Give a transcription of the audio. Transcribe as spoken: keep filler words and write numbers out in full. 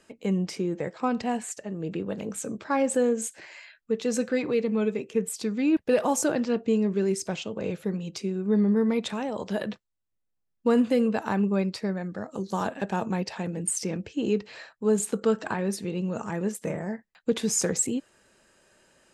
into their contest and maybe winning some prizes, which is a great way to motivate kids to read. But it also ended up being a really special way for me to remember my childhood. One thing that I'm going to remember a lot about my time in Stampede was the book I was reading while I was there, which was Circe.